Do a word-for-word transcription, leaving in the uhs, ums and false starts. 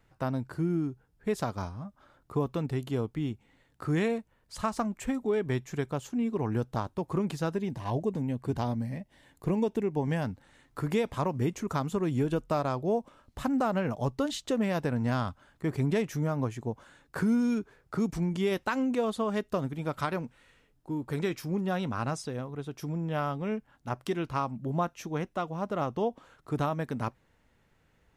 했다는 그 회사가, 그 어떤 대기업이 그의 사상 최고의 매출액과 순이익을 올렸다. 또 그런 기사들이 나오거든요. 그 다음에. 그런 것들을 보면 그게 바로 매출 감소로 이어졌다라고 판단을 어떤 시점에 해야 되느냐. 그게 굉장히 중요한 것이고, 그, 그 분기에 당겨서 했던, 그러니까 가령 그 굉장히 주문량이 많았어요. 그래서 주문량을 납기를 다 못 맞추고 했다고 하더라도 그 다음에 그 납